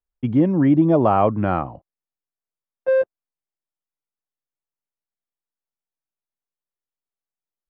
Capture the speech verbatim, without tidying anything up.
Begin reading aloud now.